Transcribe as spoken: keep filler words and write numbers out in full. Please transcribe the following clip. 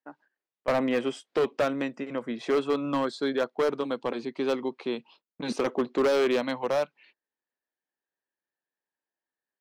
Para mí eso es totalmente inoficioso, no estoy de acuerdo, me parece que es algo que nuestra cultura debería mejorar.